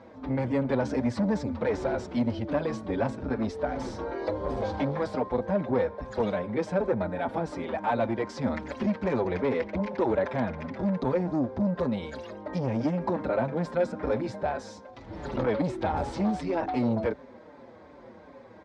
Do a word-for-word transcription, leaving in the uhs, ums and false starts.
mediante las ediciones impresas y digitales de las revistas. En nuestro portal web podrá ingresar de manera fácil a la dirección doble u doble u doble u punto huracán punto edu punto ni y ahí encontrará nuestras revistas. Revista Ciencia e Inter...